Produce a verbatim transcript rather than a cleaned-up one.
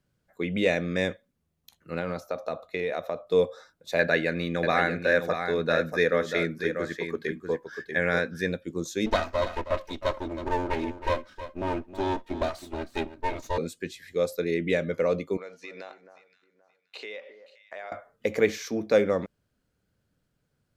I B M non è una startup che ha fatto, cioè dagli anni novanta, è fatto da zero a cento in così poco tempo, è un'azienda più consolidata che è partita con un growth rate molto più basso nel tempo. Non so nello specifico la storia di I B M, però dico un'azienda che è, è cresciuta in una